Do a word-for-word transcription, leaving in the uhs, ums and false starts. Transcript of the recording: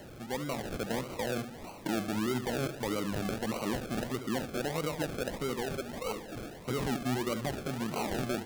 نجمع الصباح اه وبالليل بقى بدل ما مثلا خلصنا رحلة اليخت وراها الرحلة الصباحية ده هياخد مجالاتهم من أعراضهم